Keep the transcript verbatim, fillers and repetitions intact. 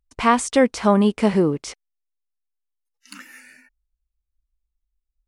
Pastor Tony Kohout.